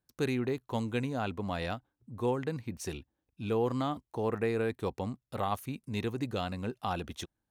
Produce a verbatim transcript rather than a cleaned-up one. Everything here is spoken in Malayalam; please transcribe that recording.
പെറിയുടെ കൊങ്കണി ആൽബമായ ഗോൾഡൻ ഹിറ്റ്സിൽ ലോർണ കോർഡെയ്റോയ്ക്കൊപ്പം റാഫി നിരവധി ഗാനങ്ങൾ ആലപിച്ചു.